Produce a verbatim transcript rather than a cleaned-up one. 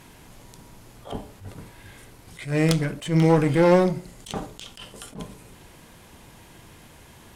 Okay, got two more to go.